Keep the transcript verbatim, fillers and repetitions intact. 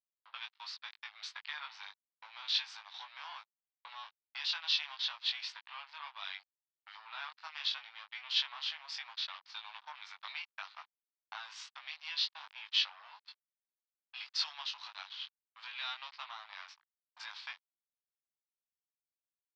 הרטרוספקטיב מסתכל על זה, אומר שזה נכון מאוד. כלומר, יש אנשים עכשיו שיסתכלו על זה בבית, ואולי עוד חמש שנים יבינו שמה שהם עושים עכשיו זה לא נכון, וזה תמיד ככה. אז תמיד יש את האפשרות ליצור משהו חדש, ולענות למענה הזה. זה יפה.